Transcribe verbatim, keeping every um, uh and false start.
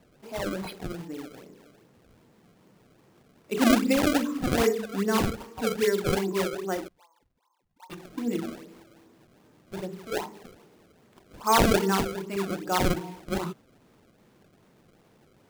respondendo. It can be very hard not to hear language like opportunity with a threat. Hard not to think of God